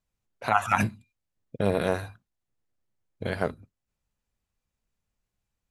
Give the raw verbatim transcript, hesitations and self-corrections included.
ธนาคารเออเออนะครับ